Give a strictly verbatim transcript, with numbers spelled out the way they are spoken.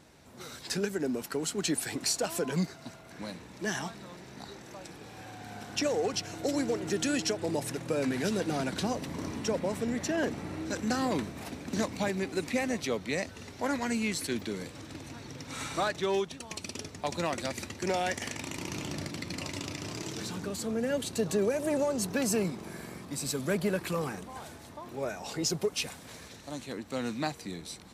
Delivering them, of course. What do you think? Stuffing them? When? Now? George, all we wanted to do is drop them off at Birmingham at nine o'clock. Drop off and return. But no, you've not paid me for the piano job yet. Why don't one of you two do it? Right, George. Oh, good night, Duff. Good night. Because I've got something else to do. Everyone's busy. This is a regular client. Well, he's a butcher. I don't care if it's Bernard Matthews.